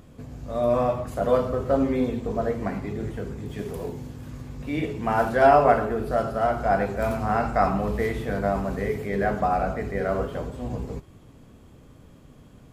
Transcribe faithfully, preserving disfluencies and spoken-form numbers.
सर्वात प्रथम मी तुम्हाला एक माहिती देऊ इच्छितो की माझ्या वाढदिवसाचा कार्यक्रम हा कामोठे शहरामध्ये गेल्या बारा ते तेरा वर्षापासून होतो।